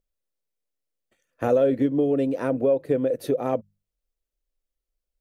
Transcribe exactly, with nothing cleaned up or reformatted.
Hello, good morning and welcome to our